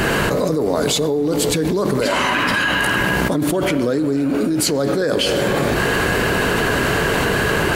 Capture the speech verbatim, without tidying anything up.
otherwise. So let's take a look at that. Unfortunately, we, it's like this.